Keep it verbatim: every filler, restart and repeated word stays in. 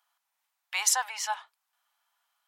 Besserwisser.